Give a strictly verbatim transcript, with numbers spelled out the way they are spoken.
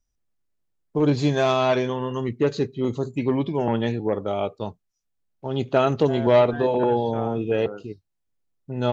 originari, non, non mi piace più, infatti dico l'ultimo non ho neanche guardato. Ogni tanto mi Eh, non è guardo i interessante vecchi. questo. No,